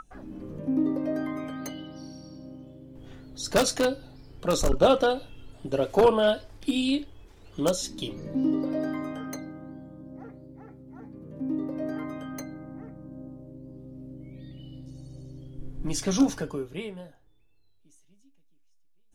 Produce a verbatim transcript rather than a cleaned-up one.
Сказка про солдата, дракона и носки. Не скажу, в какое время.